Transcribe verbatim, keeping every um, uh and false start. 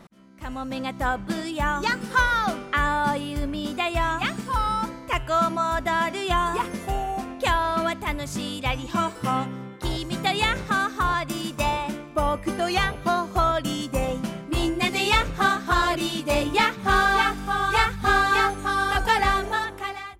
カモメが飛ぶよヤッホー、青い海だよヤッホー、タコも踊るよヤッホー、今日は楽しいラリホッホ、君とヤッホーホリデー、僕とヤッホーホリデー、みんなでヤッホーホリデー、ヤッホーヤッホーヤッホーヤッホー、心も体